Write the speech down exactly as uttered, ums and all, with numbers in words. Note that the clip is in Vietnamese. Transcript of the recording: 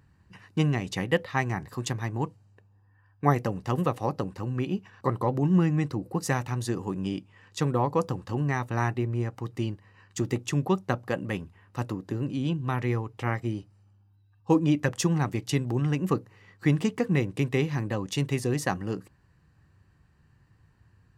nhân ngày Trái đất hai không hai mốt. Ngoài Tổng thống và Phó Tổng thống Mỹ, còn có bốn mươi nguyên thủ quốc gia tham dự hội nghị, trong đó có Tổng thống Nga Vladimir Putin, Chủ tịch Trung Quốc Tập Cận Bình và Thủ tướng Ý Mario Draghi. Hội nghị tập trung làm việc trên bốn lĩnh vực, khuyến khích các nền kinh tế hàng đầu trên thế giới giảm lượng